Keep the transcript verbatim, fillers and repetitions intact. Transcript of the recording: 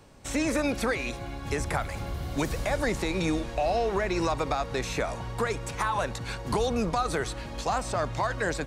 Season three is coming. With everything you already love about this show. Great talent, golden buzzers, plus our partners at